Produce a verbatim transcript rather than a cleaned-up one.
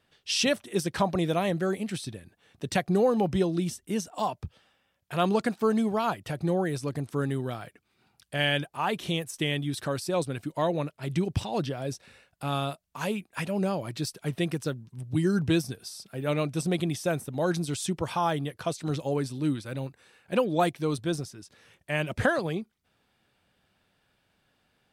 Shift is a company that I am very interested in. The Technorimobile lease is up, and I'm looking for a new ride. Technori is looking for a new ride. And I can't stand used car salesmen. If you are one, I do apologize. Uh, I I don't know. I just, I think it's a weird business. I don't know. It doesn't make any sense. The margins are super high, and yet customers always lose. I don't, I don't like those businesses. And apparently,